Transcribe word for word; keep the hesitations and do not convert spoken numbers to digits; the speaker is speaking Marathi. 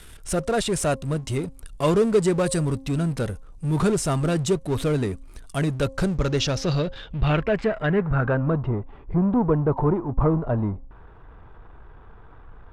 सतराशे सात मध्ये औरंगजेबाच्या मृत्यूनंतर मुघल साम्राज्य कोसळले आणि दख्खन प्रदेशासह भारताच्या अनेक भागांमध्ये हिंदू बंडखोरी उफाळून आली.